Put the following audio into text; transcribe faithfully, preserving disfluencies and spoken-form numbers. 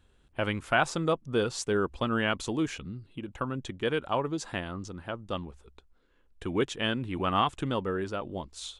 Having fastened up this their plenary absolution, he determined to get it out of his hands and have done with it, to which end he went off to Melbury's at once.